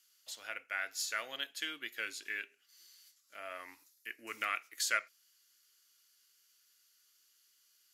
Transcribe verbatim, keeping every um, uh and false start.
also had a bad cell in it too, because it um, it would not accept